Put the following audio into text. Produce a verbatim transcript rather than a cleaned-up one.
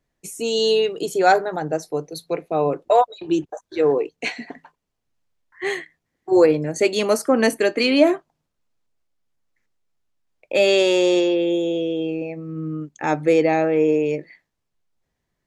Sí, y si vas me mandas fotos, por favor. O me invitas, yo voy. Bueno, seguimos con nuestro trivia. Eh, a ver, a ver.